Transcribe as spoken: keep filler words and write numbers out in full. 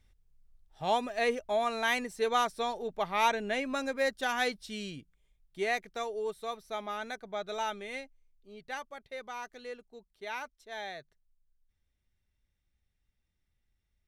हम एहि ऑनलाइन सेवासँ उपहार नहि मँगबय चाहैत छी किएक तँ ओसभ समानक बदलामे ईंटा पठेबाक लेल कुख्यात छथि।